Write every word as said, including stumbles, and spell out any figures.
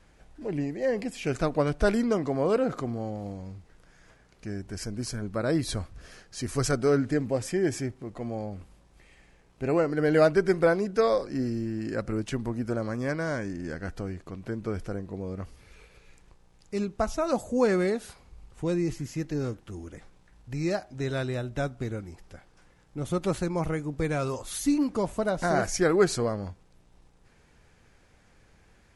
Muy bien, qué sé yo, está, cuando está lindo en Comodoro es como que te sentís en el paraíso. Si fuese todo el tiempo así, decís como... Pero bueno, me levanté tempranito y aproveché un poquito la mañana y acá estoy, contento de estar en Comodoro. El pasado jueves fue diecisiete de octubre, Día de la Lealtad Peronista. Nosotros hemos recuperado cinco frases... Ah, sí, al hueso vamos.